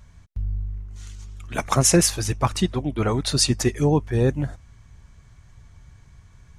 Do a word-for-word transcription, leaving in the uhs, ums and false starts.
La princesse faisait partie donc de la haute société européenne.